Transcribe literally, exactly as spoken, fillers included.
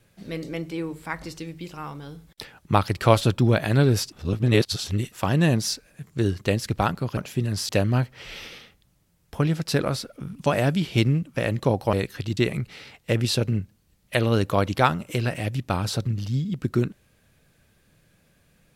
Men, men det er jo faktisk det, vi bidrager med. Margrit Koster, du er analyst ved Finance ved Danske Bank og Finans Danmark. Prøv lige at fortælle os, hvor er vi henne, hvad angår grøn akkreditering? Er vi sådan allerede godt i gang, eller er vi bare sådan lige i begynd?